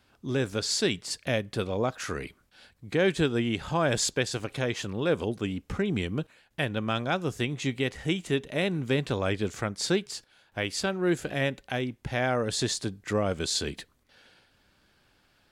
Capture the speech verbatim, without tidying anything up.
Leather seats add to the luxury. Go to the higher specification level, the premium, and among other things you get heated and ventilated front seats, a sunroof and a power-assisted driver's seat.